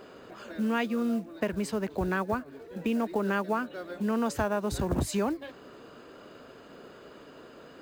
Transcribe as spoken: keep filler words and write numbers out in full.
No hay un permiso de Conagua, vino Conagua, no nos ha dado solución.